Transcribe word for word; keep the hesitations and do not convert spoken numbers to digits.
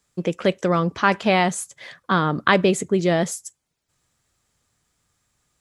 they clicked the wrong podcast. Um, I basically just